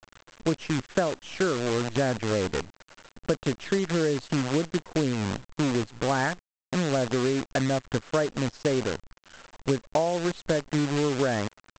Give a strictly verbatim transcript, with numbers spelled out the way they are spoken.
which he felt sure were exaggerated, but to treat her as he would the queen, who was black and leathery enough to frighten a satyr, with all respect due to her rank,